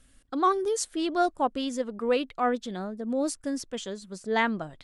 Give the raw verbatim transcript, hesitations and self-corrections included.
Among these feeble copies of a great original, the most conspicuous was Lambert.